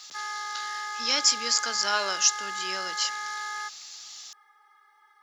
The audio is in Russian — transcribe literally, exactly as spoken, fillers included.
я тебе сказала что делать